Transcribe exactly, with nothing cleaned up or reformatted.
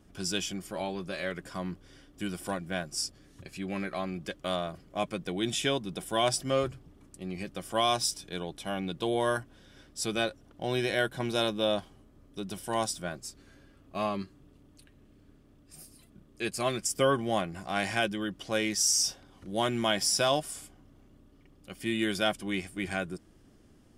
position for all of the air to come through the front vents. If you want it on uh, up at the windshield, the defrost mode, and you hit defrost, it'll turn the door so that only the air comes out of the, the defrost vents. Um, it's on its third one. I had to replace one myself a few years after we we had the